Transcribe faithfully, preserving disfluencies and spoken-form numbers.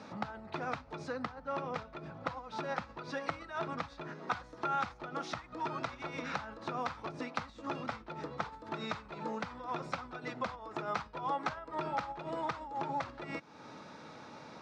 من کفت ندار باشه چه اینم روش از وقت منو شکونی هر جا خواستی کشونی گفتی میمونی واسم ولی بازم بام نمونی